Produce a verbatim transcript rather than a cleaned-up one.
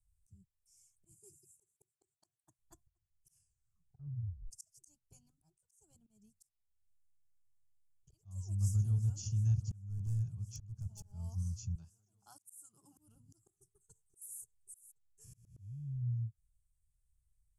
Çekecek benim. Ben çok severim erik. Erik ağzında böyle istiyorum. Onu çiğnerken böyle o çubuk atacak oh, ağzının içinde. Atsın umurumda.